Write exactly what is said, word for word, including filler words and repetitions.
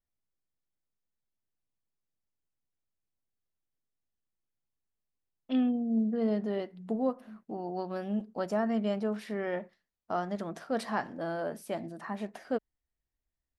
嗯，对对对，不过我我们我家那边就是呃那种特产的蚬子，它是特